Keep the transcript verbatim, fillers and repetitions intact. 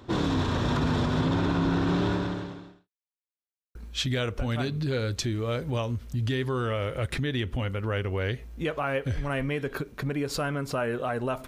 She got appointed uh, to, uh, well, you gave her a, a committee appointment right away. Yep. I When I made the co- committee assignments, I, I left